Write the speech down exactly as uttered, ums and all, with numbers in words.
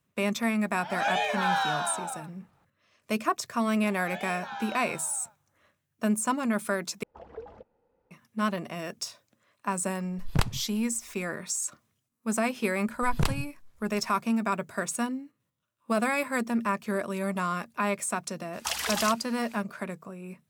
bantering about their upcoming field season. They kept calling Antarctica the ice. Then someone referred to the not an it, as in, she's fierce. Was I hearing correctly? Were they talking about a person? Whether I heard them accurately or not, I accepted it, adopted it uncritically.